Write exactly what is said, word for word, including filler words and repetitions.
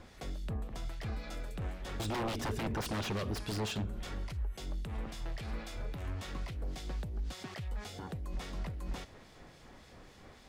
There's no need to think this much about this position.